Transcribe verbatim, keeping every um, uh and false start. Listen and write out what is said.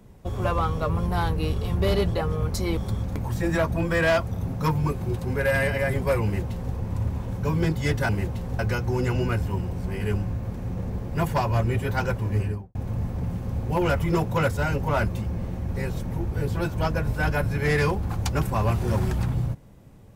okulabanga munnange embeera edda mu nteeko kusinziira ku mbeera ku mbeera ya environment gavumenti yeetamenti agagonya mu mazzi omwo zibeeremu naffe abantu netwetaaga tubeerewo wabula tulina okukola saa nkola nti ensolo zitwagala zibeerewo naffe abantu nga bwe